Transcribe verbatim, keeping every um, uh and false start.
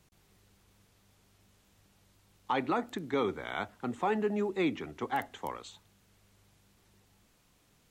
I'd like to go there and find a new agent to act for us.